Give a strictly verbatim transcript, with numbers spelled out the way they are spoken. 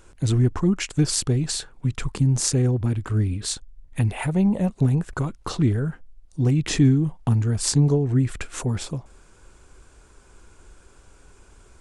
As we approached this space, we took in sail by degrees, and having at length got clear, lay to under a single reefed foresail.